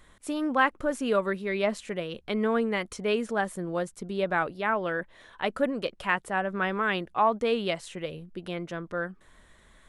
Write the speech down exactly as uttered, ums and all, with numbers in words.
Seeing Black Pussy over here yesterday, and knowing that today's lesson was to be about Yowler, I couldn't get cats out of my mind all day yesterday, began Jumper.